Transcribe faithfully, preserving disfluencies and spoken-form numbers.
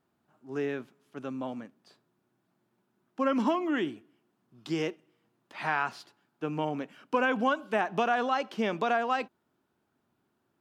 Live for the moment. But I'm hungry. Get past the moment. But I want that. But I like him. But I like